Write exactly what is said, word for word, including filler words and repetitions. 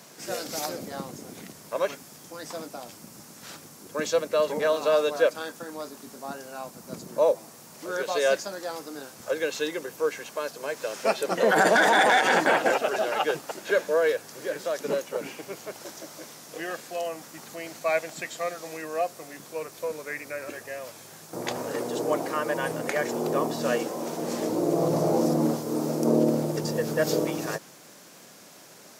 Twenty-seven thousand gallons. How much? Twenty-seven thousand. Twenty-seven thousand gallons out of the tip. What time frame was if you divided it out? But that's what oh. We were about six hundred gallons a minute. I was going to say, you're going to be first response to my town, twenty-seven thousand. That's pretty darn good. Chip, where are you? We got to talk to that truck. We were flowing between five and six hundred when we were up, and we flowed a total of eighty-nine hundred gallons. Uh, just one comment on, on the actual dump site. It's, it, that's a beehive.